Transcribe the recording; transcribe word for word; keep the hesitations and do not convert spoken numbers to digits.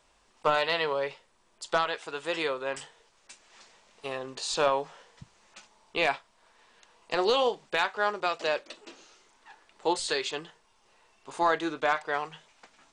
But anyway, that's about it for the video then. And so, yeah. And a little background about that post station before I do the background.